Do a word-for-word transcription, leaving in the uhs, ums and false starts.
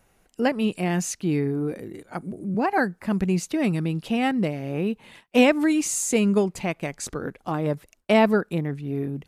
Let me ask you, what are companies doing? I mean, can they? Every single tech expert I have ever interviewed